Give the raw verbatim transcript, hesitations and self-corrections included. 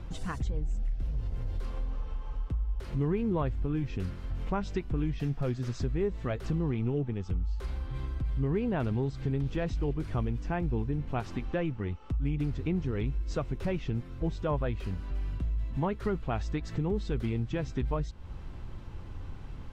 Patches. Marine life pollution. Plastic pollution poses a severe threat to marine organisms. Marine animals can ingest or become entangled in plastic debris, leading to injury, suffocation, or starvation. Microplastics can also be ingested by